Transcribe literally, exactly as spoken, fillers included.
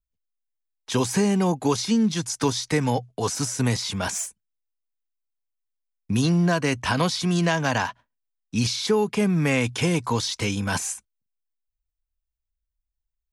女性の護身術としてもおすすめします。みんなで楽しみながら一生懸命稽古しています。